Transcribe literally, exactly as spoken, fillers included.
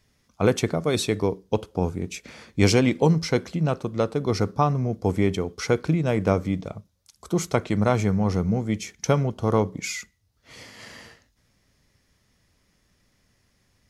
Ale ciekawa jest jego odpowiedź. Jeżeli on przeklina, to dlatego, że Pan mu powiedział: przeklinaj Dawida. Któż w takim razie może mówić: czemu to robisz?